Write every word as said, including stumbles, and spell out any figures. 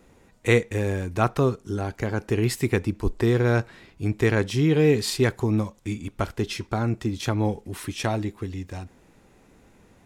e eh, dato la caratteristica di poter interagire sia con i, i partecipanti, diciamo, ufficiali, quelli da